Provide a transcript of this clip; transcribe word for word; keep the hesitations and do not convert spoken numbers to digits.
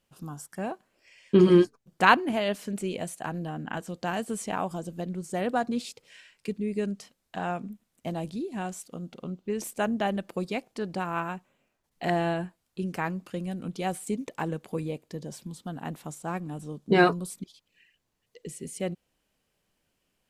Maske. Mhm. Dann helfen sie erst anderen. Also da ist es ja auch, also wenn du selber nicht genügend ähm, Energie hast und, und willst dann deine Projekte da äh, in Gang bringen. Und ja, es sind alle Projekte, das muss man einfach sagen. Also ja. man muss nicht, es ist ja